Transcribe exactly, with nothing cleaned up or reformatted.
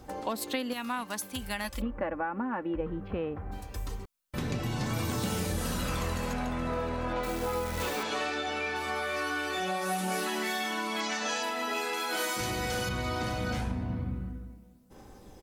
ઓસ્ટ્રેલિયામાં વસ્તી ગણતરી કરવામાં આવી રહી છે.